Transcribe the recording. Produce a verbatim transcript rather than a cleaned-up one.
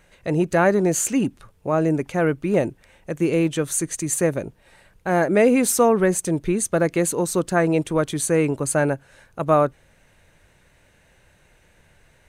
and he died in his sleep while in the Caribbean at the age of sixty-seven. Uh, may his soul rest in peace, but I guess also tying into what you're saying, Nkosana, about